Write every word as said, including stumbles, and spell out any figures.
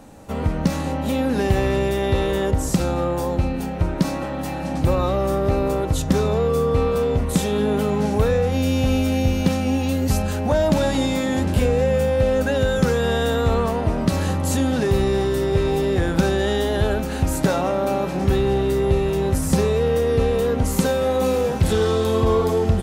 You let so much go to waste. When will you get around to live and stop missing? So don't